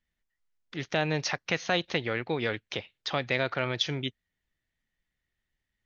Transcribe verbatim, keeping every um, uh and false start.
일단은 자켓 사이트 열고 열게. 저 내가 그러면 준비